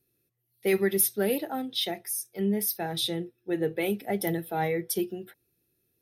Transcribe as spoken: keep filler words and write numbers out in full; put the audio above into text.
They were displayed on cheques in this fashion, with a bank identifier taking precedence.